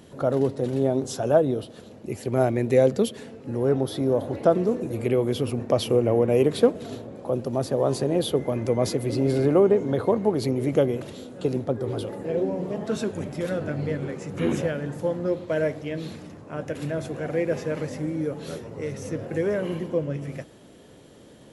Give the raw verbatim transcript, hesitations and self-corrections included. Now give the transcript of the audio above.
Los cargos tenían salarios extremadamente altos, lo hemos ido ajustando y creo que eso es un paso en la buena dirección. Cuanto más se avance en eso, cuanto más eficiencia se logre, mejor, porque significa que, que el impacto es mayor. En algún momento se cuestiona también la existencia del fondo para quien ha terminado su carrera, se ha recibido. Eh, ¿Se prevé algún tipo de modificación?